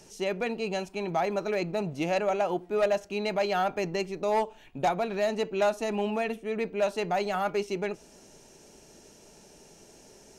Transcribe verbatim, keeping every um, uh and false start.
Seven की gun skin भाई, मतलब एकदम जहर वाला ओपी वाला स्किन है भाई। यहाँ पे देख सकते हो डबल रेंज प्लस है, मूवमेंट स्पीड भी प्लस है भाई। यहाँ पे सेवन